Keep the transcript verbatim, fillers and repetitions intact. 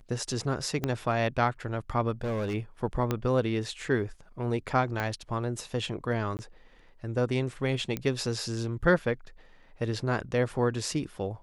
This does not signify a doctrine of probability, for probability is truth, only cognized upon insufficient grounds, and though the information it gives us is imperfect, it is not therefore deceitful,